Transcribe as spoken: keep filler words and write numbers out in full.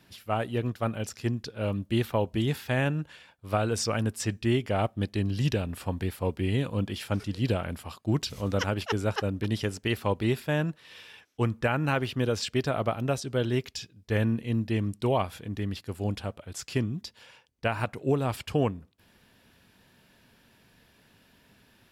Ich war irgendwann als Kind ähm, B V B-Fan, weil es so eine C D gab mit den Liedern vom B V B und ich fand die Lieder einfach gut und dann habe ich gesagt, dann bin ich jetzt B V B-Fan. Und dann habe ich mir das später aber anders überlegt, denn in dem Dorf, in dem ich gewohnt habe als Kind, da hat Olaf Thon